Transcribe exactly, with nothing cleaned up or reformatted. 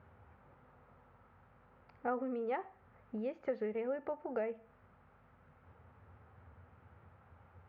А у меня есть ожирелый попугай.